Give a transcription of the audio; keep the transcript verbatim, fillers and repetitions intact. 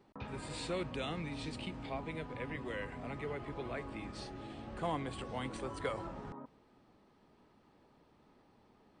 This is so dumb. These just keep popping up everywhere. I don't get why people like these. Come on, Mister Oinks, let's go.